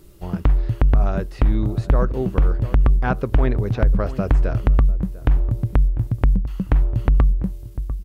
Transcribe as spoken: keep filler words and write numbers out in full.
want uh, to start over at the point at which I press that step.